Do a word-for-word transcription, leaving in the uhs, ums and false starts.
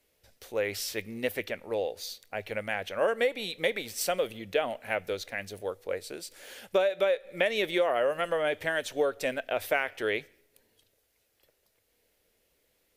play significant roles, I can imagine. Or maybe maybe some of you don't have those kinds of workplaces, but but many of you are. I remember my parents worked in a factory,